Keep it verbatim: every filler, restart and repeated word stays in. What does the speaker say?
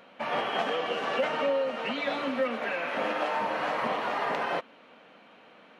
Will the circle be unbroken?